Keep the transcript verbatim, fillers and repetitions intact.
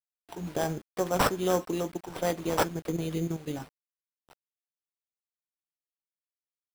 ήταν το Βασιλόπουλο που κουβέντιαζε με την Ειρηνούλα.